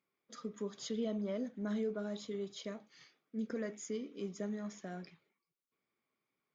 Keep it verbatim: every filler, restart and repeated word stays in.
Pour Thierry Amiel, Mario Barrenechea, Nicolas Tzay et Damien Sargue.